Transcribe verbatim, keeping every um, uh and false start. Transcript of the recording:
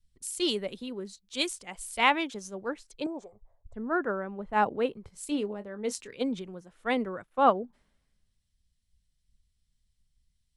see that he was just as savage as the worst Injun, to murder him without waiting to see whether Mister Injun was a friend or a foe.